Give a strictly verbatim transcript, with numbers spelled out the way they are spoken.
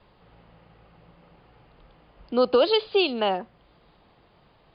ну тоже сильная